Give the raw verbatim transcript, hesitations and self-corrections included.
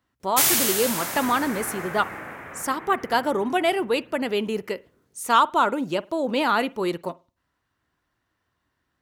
பார்த்ததுலயே மட்டமான மெஸ் இதுதான். சாப்பாட்டுக்காக ரொம்ப நேரம் வெயிட் பண்ண வேண்டியிருக்கு. சாப்பாடும் எப்பவுமே ஆறி போயிருக்கும்.